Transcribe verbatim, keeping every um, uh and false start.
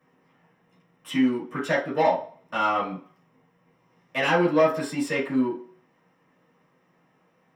to protect the ball. Um, and I would love to see Sekou